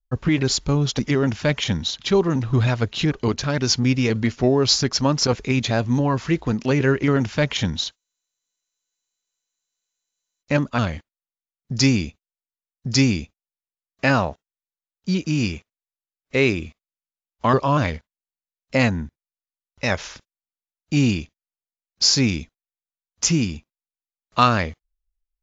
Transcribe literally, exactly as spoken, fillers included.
are predisposed to ear infections. Children who have acute otitis media before six months of age have more frequent later ear infections. M I D D L E E A R I N F E C T I